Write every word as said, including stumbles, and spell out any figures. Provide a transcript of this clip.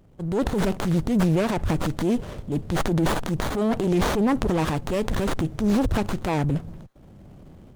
D'autres activités d'hiver à pratiquer, les pistes de ski de fond et les chemins pour la raquette restent toujours praticables.